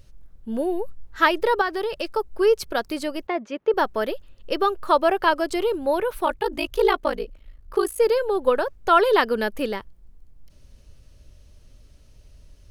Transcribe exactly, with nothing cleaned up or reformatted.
ମୁଁ ହାଇଦ୍ରାବାଦରେ ଏକ କୁଇଜ୍ ପ୍ରତିଯୋଗିତା ଜିତିବା ପରେ ଏବଂ ଖବରକାଗଜରେ ମୋର ଫଟୋ ଦେଖିଲା ପରେ ଖୁସିରେ ମୋ ଗୋଡ଼ ତଳେ ଲାଗୁନଥିଲା।